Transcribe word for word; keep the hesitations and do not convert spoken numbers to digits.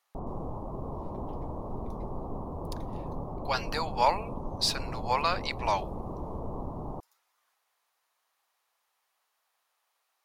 Quan Déu vol, s'ennuvola i plou.